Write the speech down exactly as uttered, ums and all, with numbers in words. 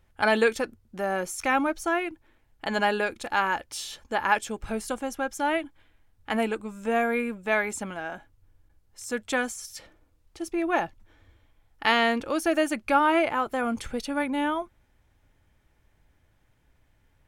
And I looked at the scam website, and then I looked at the actual post office website, and they look very, very similar. So just, just be aware. And also there's a guy out there on Twitter right now.